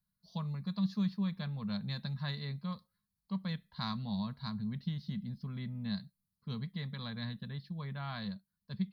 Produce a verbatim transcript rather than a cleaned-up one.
คนมันก็ต้องช่วยๆกันหมดอะเนี่ยทางไทยเองก็ก็ไปถามหมอถามถึงวิธีฉีดอินซูลินเนี่ยเผื่อพี่เกมเป็นอะไรนะจะได้ช่วยได้อะแต่พี่